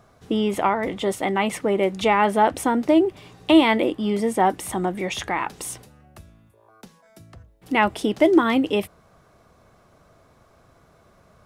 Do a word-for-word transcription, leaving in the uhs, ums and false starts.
These are just a nice way to jazz up something, and it uses up some of your scraps. Now keep in mind, if